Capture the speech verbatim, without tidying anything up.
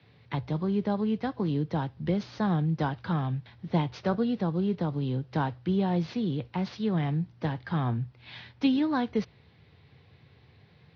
at w w w dot bizsum dot com. That's w w w dot bizsum dot com. Do you like this?